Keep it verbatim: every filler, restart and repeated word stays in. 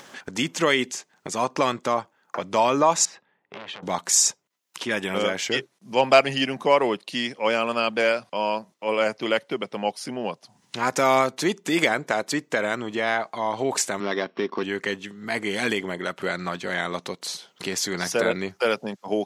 A Detroit, az Atlanta, a Dallas és a Bucks. Ki legyen az első? Van bármi hírünk arról, hogy ki ajánlaná be a, a lehető legtöbbet, a maximumot? Hát a Twitter, igen, tehát Twitteren ugye a Hawks emlegették, hogy ők egy meg, elég meglepően nagy ajánlatot készülnek Szeret, tenni. Szeretnénk a